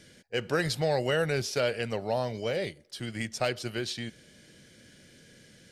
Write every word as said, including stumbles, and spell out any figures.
it brings more awareness uh, in the wrong way to the types of issues